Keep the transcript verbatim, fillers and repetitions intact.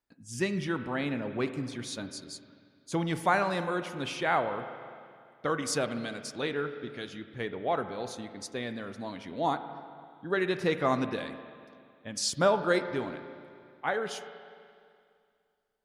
It zings your brain and awakens your senses. So when you finally emerge from the shower, thirty-seven minutes later, because you pay the water bill so you can stay in there as long as you want, you're ready to take on the day. And smell great doing it. Irish